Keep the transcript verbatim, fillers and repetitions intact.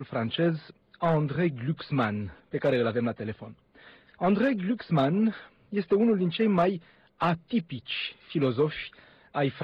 francez Andrei Glucksmann, pe care îl avem la telefon. Andrei Glucksmann este unul din cei mai atipici filozofi ai